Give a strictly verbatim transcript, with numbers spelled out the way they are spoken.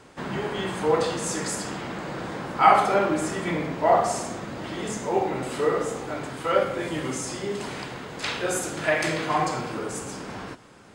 U B forty sixty. After receiving the box, please open it first, and the first thing you will see is the packing content list.